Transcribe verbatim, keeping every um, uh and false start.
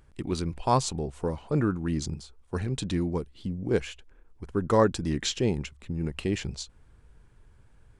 It was impossible for a hundred reasons for him to do what he wished with regard to the exchange of communications.